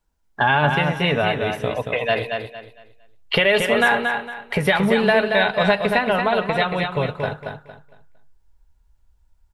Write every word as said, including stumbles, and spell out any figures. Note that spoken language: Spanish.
Ah, sí, sí, sí, dale, listo. Ok, dale. ¿Quieres una que sea muy larga? O sea, que sea normal o que sea muy corta.